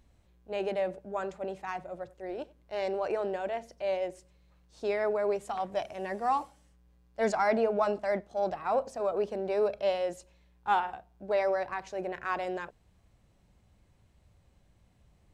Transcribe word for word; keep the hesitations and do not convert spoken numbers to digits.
negative one hundred twenty-five over three. And what you'll notice is here where we solve the integral, there's already a one-third pulled out. So what we can do is uh, where we're actually going to add in that